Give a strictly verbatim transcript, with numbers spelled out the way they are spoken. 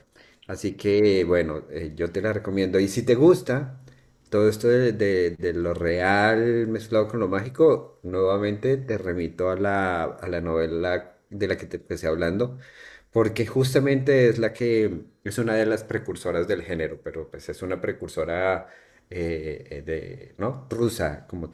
Así que, bueno, eh, yo te la recomiendo. Y si te gusta todo esto de, de- de lo real mezclado con lo mágico, nuevamente te remito a la, a la novela de la que te empecé hablando, porque justamente es la que es una de las precursoras del género, pero pues es una precursora eh, eh, de, ¿no? Rusa, como